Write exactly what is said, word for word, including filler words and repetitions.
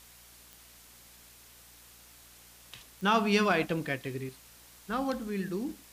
Now we have item categories. Now what we'll do,